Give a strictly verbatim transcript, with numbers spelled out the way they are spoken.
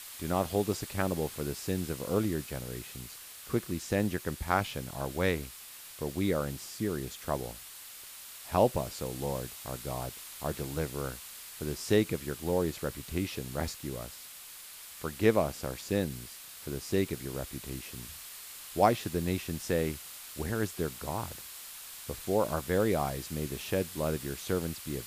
Do not hold us accountable for the sins of earlier generations. Quickly send your compassion our way, for we are in serious trouble. Help us, O Lord, our God, our deliverer. For the sake of your glorious reputation, rescue us. Forgive us our sins for the sake of your reputation. Why should the nations say, where is their God? Before our very eyes may the shed blood of your servants be